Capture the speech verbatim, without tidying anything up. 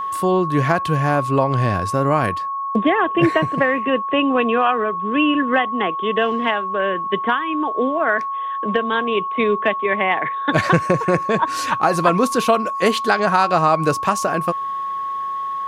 You had to have long hair, is that right? Yeah, I think that's a very good thing when you are a real redneck. You don't have uh, the time or the money to cut your hair. Also man musste schon echt lange Haare haben, das passte einfach.